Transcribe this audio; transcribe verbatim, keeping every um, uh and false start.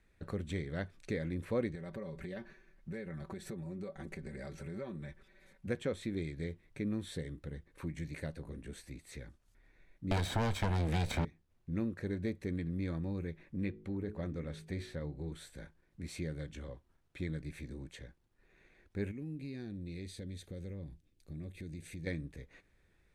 accorgeva che all'infuori della propria v'erano a questo mondo anche delle altre donne. Da ciò si vede che non sempre fu giudicato con giustizia. Mia suocera invece non credette nel mio amore neppure quando la stessa Augusta vi si adagiò, piena di fiducia. Per lunghi anni essa mi squadrò con occhio diffidente,